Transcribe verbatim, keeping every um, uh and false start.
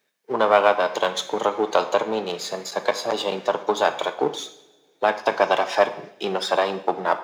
Una vegada transcorregut el termini sense que s'haja interposat recurs, l'acte quedarà ferm i no serà impugnable.